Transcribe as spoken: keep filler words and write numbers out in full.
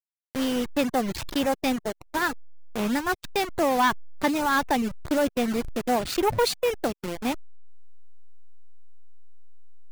テントウムシ、黄色テントウとか、えー、生木テントウは羽は赤に黒い点ですけど、白星テントウというね、